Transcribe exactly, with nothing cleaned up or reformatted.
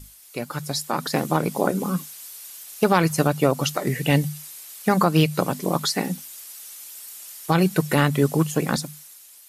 katsastaakseen valikoimaa ja valitsevat joukosta yhden, jonka viittovat luokseen. Valittu kääntyy kutsujansa